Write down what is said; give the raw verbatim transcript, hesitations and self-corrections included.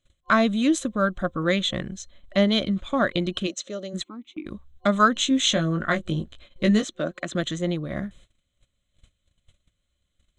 I've used the word preparations, and it in part indicates Fielding's virtue, a virtue shown, I think, in this book as much as anywhere.